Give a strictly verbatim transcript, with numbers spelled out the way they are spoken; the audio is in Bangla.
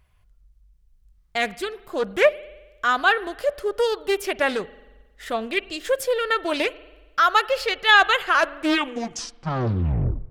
একজন খদ্দের আমার মুখে থুতু অবধি ছেটালো, সঙ্গে টিস্যু ছিল না বলে আমাকে সেটা আবার হাত দিয়ে মুছতে হলো।